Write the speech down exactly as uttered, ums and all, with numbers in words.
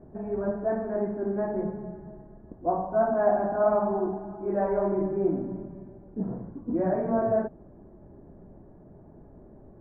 واستنى بسنته واقتفى أثره إلى يوم الدين. يا أيها الذين